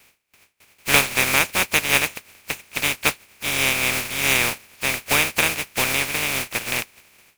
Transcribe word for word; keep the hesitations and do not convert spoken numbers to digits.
Los demás materiales escritos y en el video se encuentran disponibles en internet.